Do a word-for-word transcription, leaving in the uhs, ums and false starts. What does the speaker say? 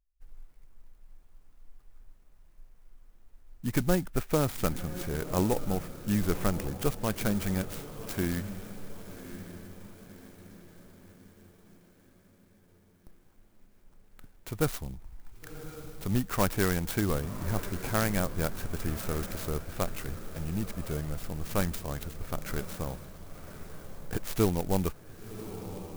You could make the first sentence here a lot more user-friendly just by changing it to to this one. To meet criterion two A, you have to be carrying out the activities so as to serve the factory, and you need to be doing this on the same site as the factory itself. It's still not wonderful.